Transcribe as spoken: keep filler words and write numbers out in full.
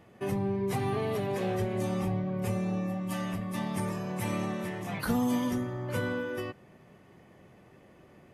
Quand